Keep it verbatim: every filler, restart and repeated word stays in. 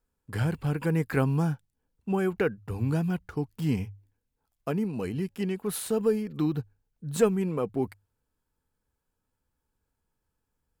घर फर्कने क्रममा म एउटा ढुङ्गामा ठोक्किएँ अनि मैले किनेको सबै दुध जमिनमा पुग्यो।